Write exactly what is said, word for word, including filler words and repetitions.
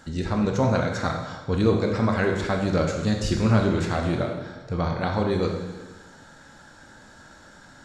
以及他们的状态来看，我觉得我跟他们还是有差距的。首先体重上就有差距的，对吧？然后这个